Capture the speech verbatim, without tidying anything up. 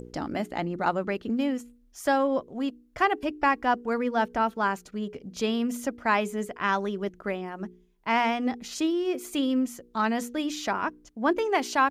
don't miss any Bravo breaking news. So we kind of pick back up where we left off last week. James surprises Allie with Graham, and she seems honestly shocked. One thing that shocked